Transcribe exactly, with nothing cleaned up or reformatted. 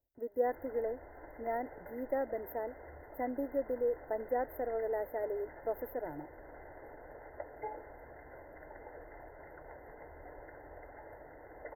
വിദ്യാർത്ഥികളെ, ഞാൻ ഗീത ബൻസാൽ, ചണ്ഡീഗഡിലെ പഞ്ചാബ് സർവകലാശാലയിൽ പ്രൊഫസറാണ്.